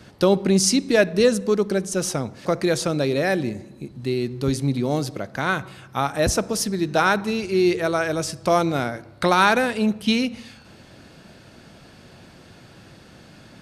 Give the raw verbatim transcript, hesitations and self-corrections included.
Então, o princípio é a desburocratização. Com a criação da Eireli, de dois mil e onze para cá, a, essa possibilidade ela, ela se torna clara em que